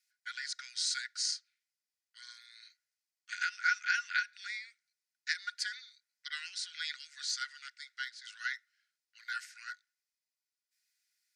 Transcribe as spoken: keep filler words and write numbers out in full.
at least go six. Um, I, I, I, I'd lean Edmonton, but I'd also lean over seven. I think Banksy's right on that front.